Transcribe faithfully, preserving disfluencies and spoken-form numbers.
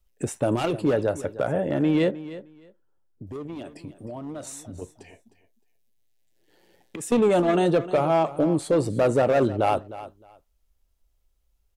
इस्तेमाल किया जा सकता है, यानी ये देवियां थी, मुअन्नस बुत थे। इसीलिए उन्होंने जब कहा उमसुस बजरल लात,